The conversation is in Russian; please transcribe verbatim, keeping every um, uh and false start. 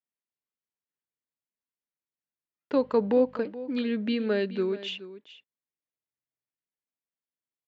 тока бока нелюбимая дочь